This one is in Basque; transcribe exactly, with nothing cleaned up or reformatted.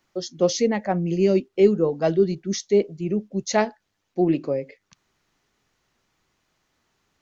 dozenaka milioi euro galdu dituzte diru-kutxa publikoek.